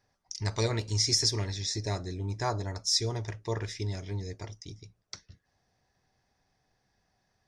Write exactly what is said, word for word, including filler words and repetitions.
Napoleone insiste sulla necessità dell'unità della nazione per porre fine al regno dei partiti.